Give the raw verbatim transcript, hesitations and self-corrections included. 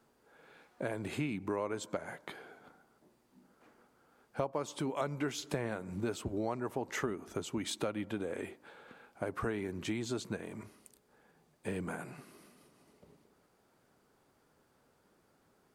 and he brought us back. Help us to understand this wonderful truth as we study today. I pray in Jesus' name, amen.